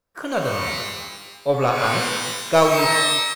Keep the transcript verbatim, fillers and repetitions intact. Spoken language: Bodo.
खोनादों? अब्ला आं गावनि